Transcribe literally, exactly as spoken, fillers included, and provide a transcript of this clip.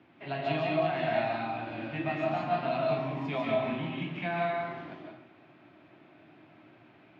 La Georgia è devastata dalla corruzione politica,